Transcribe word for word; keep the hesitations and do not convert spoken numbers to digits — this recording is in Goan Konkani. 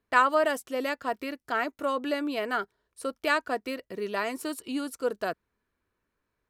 टावर आसलेल्या खातीर कांय प्रोब्लेम येना सो त्या खातीर रिलायंसूच यूज करतात.